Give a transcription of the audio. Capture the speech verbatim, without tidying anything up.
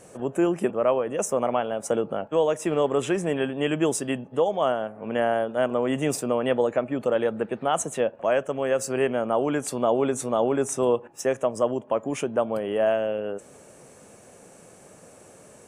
Бутылки, дворовое детство нормальное абсолютно. Вел активный образ жизни, не любил сидеть дома. У меня, наверное, у единственного не было компьютера лет до пятнадцати. Поэтому я все время на улицу, на улицу, на улицу. Всех там зовут покушать домой. Я...